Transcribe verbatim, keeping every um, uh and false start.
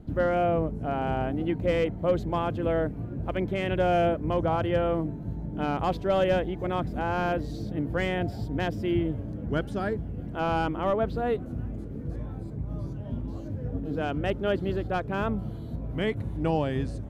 Sparrow, uh, in the U K, Post Modular, up in Canada, Moog Audio, uh, Australia, Equinox Az, in France, Messi. Website? Um, our website is uh, make noise music dot com. make noise